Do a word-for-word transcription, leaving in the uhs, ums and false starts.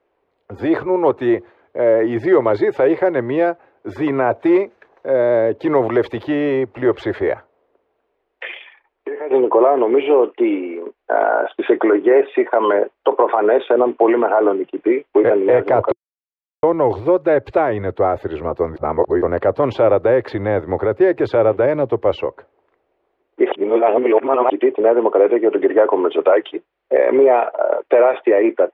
δείχνουν ότι ε, οι δύο μαζί θα είχαν μια δυνατή ε, κοινοβουλευτική πλειοψηφία. Κύριε Νικολάου, νομίζω ότι α, στις εκλογές είχαμε το προφανές έναν πολύ μεγάλο νικητή που ήταν ε, εκατόν ογδόντα επτά είναι το άθροισμα των δυνάμεων, εκατόν σαράντα έξι Νέα Δημοκρατία και σαράντα ένα το Πασόκ. Είχαμε μιλωμένο νικητή τη Νέα Δημοκρατία και τον Κυριάκο Μητσοτάκη, ε, μια τεράστια ήττα